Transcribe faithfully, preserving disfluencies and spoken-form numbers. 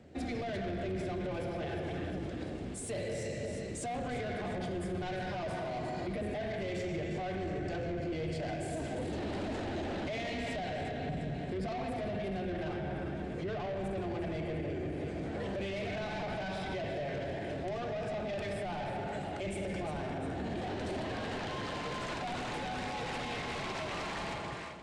We learn when things don't go as planned. Six, celebrate your accomplishments no matter how small, because every day should be a party with W P H S. And seven, there's always going to be another mountain. You're always going to want to make it move. But it ain't about how fast you get there, or what's on the other side. It's the climb.